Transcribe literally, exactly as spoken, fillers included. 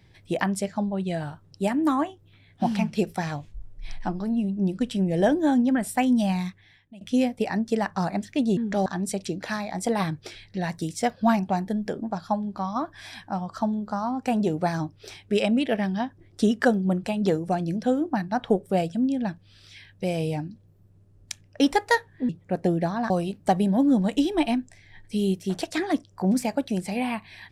thì anh sẽ không bao giờ dám nói hoặc ừ. can thiệp vào. Còn có nhiều, những cái chuyện lớn hơn như là xây nhà này kia thì anh chỉ là ờ em thích cái gì ừ. rồi anh sẽ triển khai, anh sẽ làm, là chị sẽ hoàn toàn tin tưởng và không có uh, không có can dự vào. Vì em biết được rằng á, chỉ cần mình can dự vào những thứ mà nó thuộc về giống như là về uh, ý thích á, ừ. rồi từ đó là rồi, tại vì mỗi người mỗi ý mà em, thì thì chắc chắn là cũng sẽ có chuyện xảy ra.